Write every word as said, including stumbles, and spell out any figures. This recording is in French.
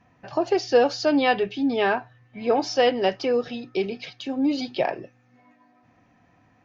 La professeure Sonia de Pignat lui enseigne la théorie et l'écriture musicale.